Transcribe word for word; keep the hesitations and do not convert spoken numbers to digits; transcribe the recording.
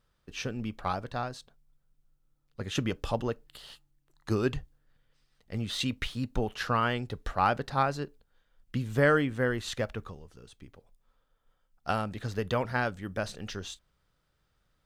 it shouldn't be privatized. Like it should be a public good. And you see people trying to privatize it, be very, very skeptical of those people um, because they don't have your best interest